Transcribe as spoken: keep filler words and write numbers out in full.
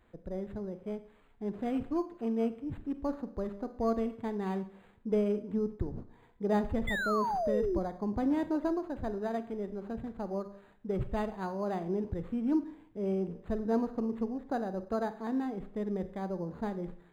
de Prensa U D G en Facebook, en X y por supuesto por el canal de YouTube. Gracias a todos ustedes por acompañarnos. Vamos a saludar a quienes nos hacen favor de estar ahora en el Presidium. Eh, saludamos con mucho gusto a la doctora Ana Esther Mercado González,